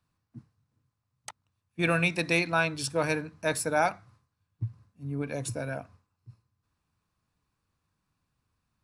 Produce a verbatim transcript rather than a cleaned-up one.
If you don't need the date line, just go ahead and X it out, and you would X that out.